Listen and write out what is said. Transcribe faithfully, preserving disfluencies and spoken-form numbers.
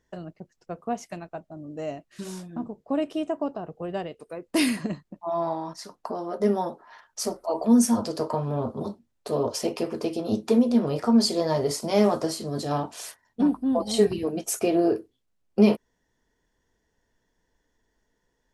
の曲とか詳しくなかったので、うん、なんかこれ聞いたことある、これ誰とか言ってああ、そっか。でも、そっか、コンサートとかももっと積極的に行ってみてもいいかもしれないですね。私もじゃあ、うなんんかこううん趣うん味を見つける、ね、